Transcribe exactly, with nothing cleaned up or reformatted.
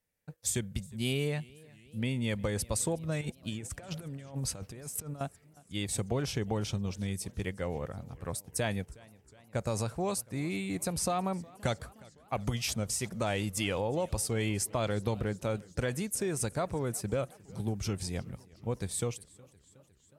все беднее, менее боеспособной, и с каждым днем, соответственно, ей все больше и больше нужны эти переговоры. Она просто тянет кота за хвост, и тем самым, как обычно всегда и делала, по своей старой доброй традиции, закапывает себя глубже в землю. Вот и все, что